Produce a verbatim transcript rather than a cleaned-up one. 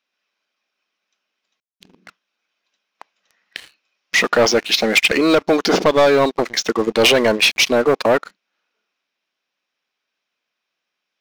Przy okazji jakieś tam jeszcze inne punkty wpadają, pewnie z tego wydarzenia miesięcznego, tak?